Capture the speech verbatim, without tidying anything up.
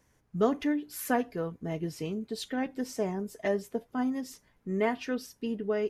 Motor Cycle magazine described the sands as the finest natural speedway